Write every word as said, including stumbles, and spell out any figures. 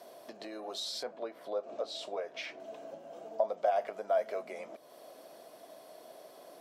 to do was simply flip a switch on the back of the Nyko game.